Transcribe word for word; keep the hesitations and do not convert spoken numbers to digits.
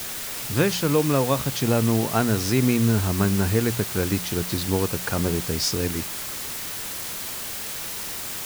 ושלום לאורחת שלנו, אנה זימין, המנהלת הכללית של התזמורת הקאמרית הישראלית.